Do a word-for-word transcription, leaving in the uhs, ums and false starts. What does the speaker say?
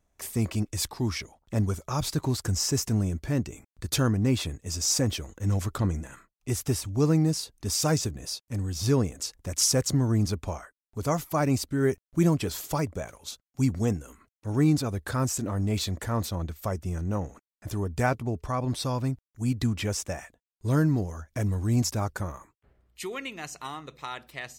Thinking is crucial, and with obstacles consistently impending, determination is essential in overcoming them. It's this willingness, decisiveness, and resilience that sets Marines apart. With our fighting spirit, we don't just fight battles, we win them. Marines are the constant our nation counts on to fight the unknown, and through adaptable problem solving, we do just that. Learn more at marines dot com. Joining us on the podcast